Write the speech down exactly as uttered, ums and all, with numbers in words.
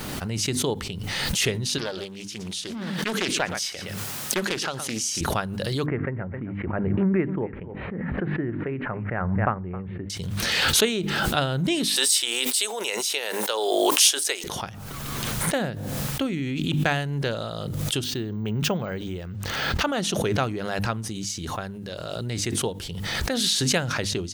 把那些作品诠释了淋漓尽致，又可以赚钱，又可以唱自己喜欢的，又可以分享自己喜欢的音乐作品，这是非常非常棒的一件事情。所以呃，那个时期几乎年轻人都吃这一块。但对于一般的就是民众而言，他们还是回到原来他们自己喜欢的那些作品，但是实际上还是有